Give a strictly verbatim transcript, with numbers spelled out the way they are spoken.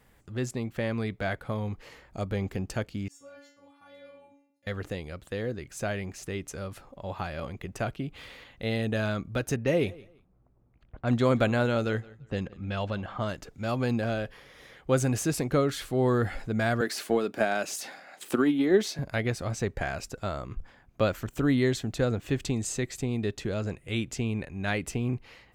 visiting family back home up in Kentucky slash Ohio, everything up there, the exciting states of Ohio and Kentucky. And um, but today I'm joined by none other than Melvin Hunt. Melvin uh, was an assistant coach for the Mavericks for the past three years. I guess I say past, um, but for three years from two thousand fifteen sixteen to two thousand eighteen nineteen.